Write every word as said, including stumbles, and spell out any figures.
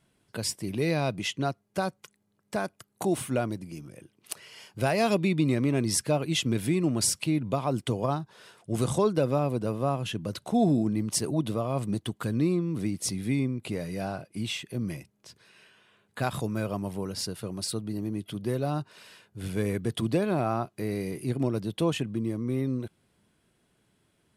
קסטיליה בשנת תת, תת קוף למד ג'. והיה רבי בנימין הנזכר איש מבין ומשכיל בעל תורה, ובכל דבר ודבר שבדקוהו נמצאו דבריו מתוקנים ויציבים, כי היה איש אמת. כך אומר המבוא לספר מסות בנימין מתודלה, ובתודלה, עיר מולדתו של בנימין,